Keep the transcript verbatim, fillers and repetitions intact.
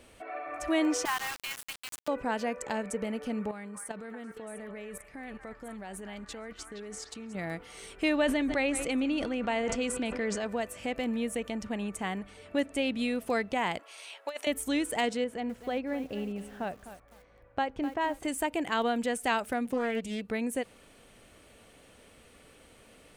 Twin Shadow is the useful project of Dominican-born, suburban Florida-raised, current Brooklyn resident George Lewis Junior, who was embraced immediately by the tastemakers of what's hip in music in twenty ten with debut Forget, with its loose edges and flagrant eighties hooks. But confess, his second album, just out from four A D, brings it